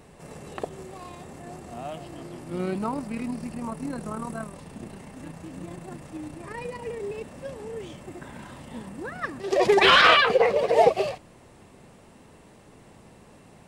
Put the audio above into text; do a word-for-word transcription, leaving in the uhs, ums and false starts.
Euh, non, Bérénice et Clémentine, elles ont un an d'avance. Ah là, le nez tout rouge.